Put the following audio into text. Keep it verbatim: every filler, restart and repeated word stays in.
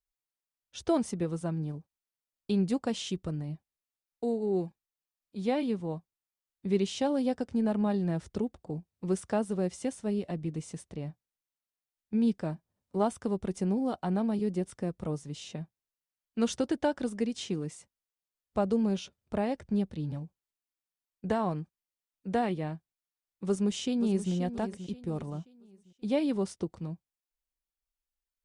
Что он себе возомнил? Индюк ощипанный. У-у, я его. Верещала я как ненормальная в трубку, высказывая все свои обиды сестре. Мика, ласково протянула она мое детское прозвище. Ну что ты так разгорячилась? Подумаешь, проект не принял. Да он. Да я. Возмущение, Возмущение из меня так и перло. Я его стукну.